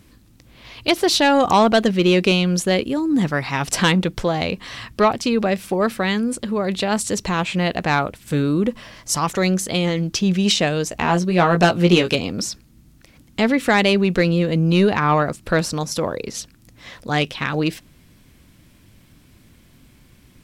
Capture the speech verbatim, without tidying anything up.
It's a show all about the video games that you'll never have time to play, brought to you by four friends who are just as passionate about food, soft drinks, and T V shows as we are about video games. Every Friday, we bring you a new hour of personal stories, like how we've